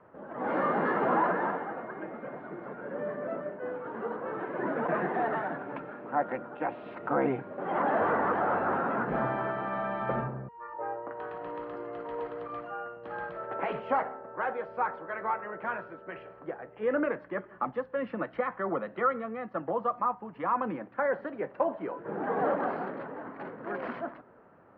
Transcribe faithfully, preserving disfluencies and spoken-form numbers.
I could just scream. Hey, Chuck, grab your socks. We're going to go out on a reconnaissance mission. Yeah, in a minute, Skip. I'm just finishing the chapter where the daring young ensign blows up Mount Fujiyama and the entire city of Tokyo.